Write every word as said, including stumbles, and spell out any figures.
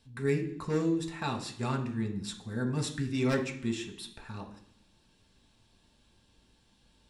Great closed house yonder in the square must be the Archbishop's palace.